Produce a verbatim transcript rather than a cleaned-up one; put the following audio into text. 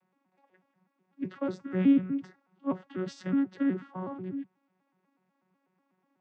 It was named after a cemetery found in